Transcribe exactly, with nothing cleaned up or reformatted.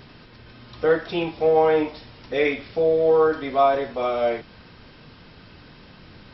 thirteen point eight four divided by